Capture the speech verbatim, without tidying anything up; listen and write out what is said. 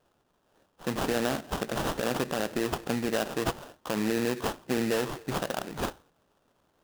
Funciona sota sistemes operatius com diversos com Linux, Windows i Solaris.